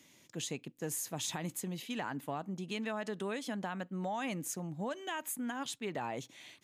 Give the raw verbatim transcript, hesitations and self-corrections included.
geschickt. Gibt es wahrscheinlich ziemlich viele Antworten. Die gehen wir heute durch und damit moin zum hundertsten Nachspieldeich.